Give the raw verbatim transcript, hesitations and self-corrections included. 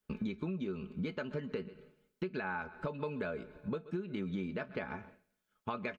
việc cúng dường với tâm thanh tịnh, tức là không mong đợi bất cứ điều gì đáp trả. Họ gặt